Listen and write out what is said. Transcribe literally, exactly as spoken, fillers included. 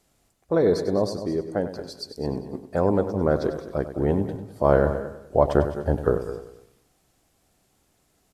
Players can also be apprenticed in elemental magic like wind, fire, water, and earth.